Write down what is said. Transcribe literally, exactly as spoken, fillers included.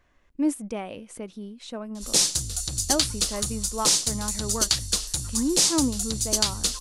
"Miss Day," said he, showing the book, "Elsie says these blots are not her work. Can you tell me whose they are?"